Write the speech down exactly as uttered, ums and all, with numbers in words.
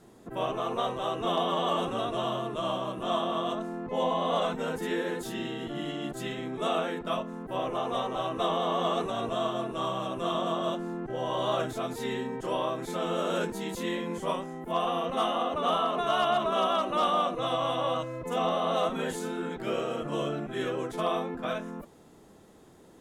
啦啦啦啦啦啦啦啦，欢乐节气已经来到。啦啦啦啦啦啦啦啦啦，换上新装，神气清爽。啦啦啦啦啦啦啦，赞美诗歌轮流敞开。